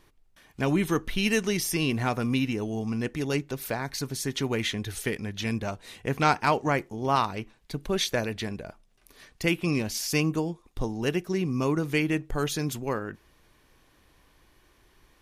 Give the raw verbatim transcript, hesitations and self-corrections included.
Now, we've repeatedly seen how the media will manipulate the facts of a situation to fit an agenda, if not outright lie to push that agenda. Taking a single politically motivated person's word